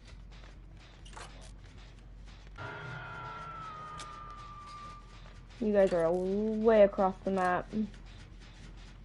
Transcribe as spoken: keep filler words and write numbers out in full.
You guys are way across the map.